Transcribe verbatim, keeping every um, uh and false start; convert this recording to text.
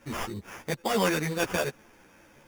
E poi voglio ringraziare